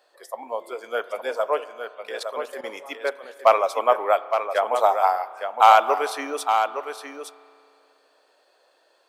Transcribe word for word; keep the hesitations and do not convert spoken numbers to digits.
que estamos nosotros haciendo el plan de desarrollo, que es con este mini tipper para la zona rural, para la que vamos a, a, a los residuos, a los residuos